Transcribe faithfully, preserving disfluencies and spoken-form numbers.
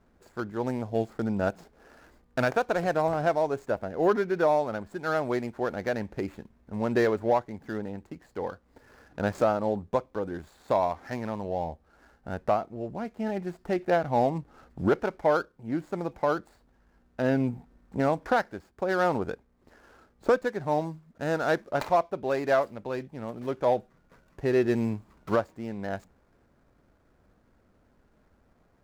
for drilling the holes for the nuts. And I thought that I had to have all this stuff. I ordered it all, and I was sitting around waiting for it, and I got impatient. And one day I was walking through an antique store, and I saw an old Buck Brothers saw hanging on the wall. And I thought, well, why can't I just take that home, rip it apart, use some of the parts, and, you know, practice, play around with it. So I took it home, and I, I popped the blade out, and the blade, you know, it looked all pitted and rusty and nasty.